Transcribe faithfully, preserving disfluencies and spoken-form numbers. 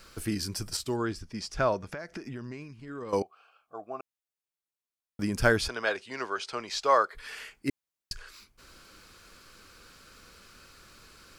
and to the stories that these tell. The fact that your main hero, or one of the entire cinematic universe, Tony Stark, is